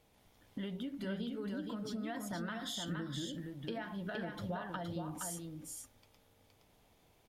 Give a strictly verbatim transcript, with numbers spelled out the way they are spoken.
Le duc de Rivoli, Rivoli continua sa marche, sa marche le deux et arriva le trois à Linz.